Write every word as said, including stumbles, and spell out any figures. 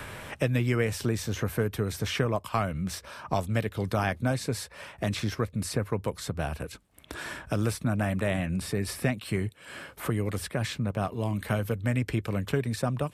In the U S, Lisa's referred to as the Sherlock Holmes of medical diagnosis, and she's written several books about it. A listener named Anne says, thank you for your discussion about long COVID. Many people, including some doctors,